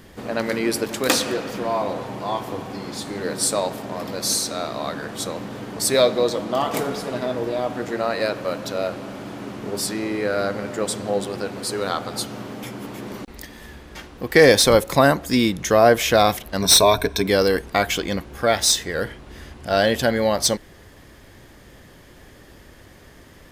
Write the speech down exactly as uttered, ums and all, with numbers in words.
And I'm going to use the twist grip throttle off of the scooter itself on this uh, auger. So we'll see how it goes. I'm not sure if it's going to handle the amperage or not yet, but uh, we'll see. Uh, I'm going to drill some holes with it and we'll see what happens. Okay, so I've clamped the drive shaft and the socket together actually in a press here. Uh, anytime you want some